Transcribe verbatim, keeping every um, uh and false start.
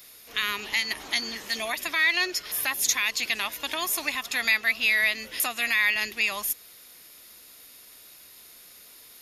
Um, and in the north of Ireland, that's tragic enough, but also we have to remember here in Southern Ireland we also